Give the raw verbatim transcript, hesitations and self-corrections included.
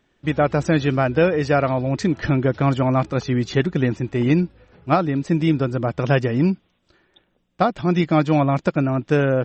Bidata Sanjimanda, Ejarang Longchin Kanga Kanjong Latrashi, Cheduk Lemsintain, Nga Lemsindim Donzabata Lajain. That Handi Kanjong Lartakanant,